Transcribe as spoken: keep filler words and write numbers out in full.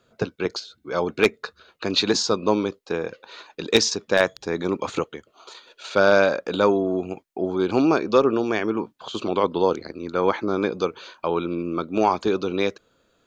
حتى البريكس او البريك ما كانش لسه انضمت الاس بتاعت جنوب افريقيا. فلو وهم يقدروا ان هم يعملوا بخصوص موضوع الدولار، يعني لو احنا نقدر او المجموعه تقدر ان هي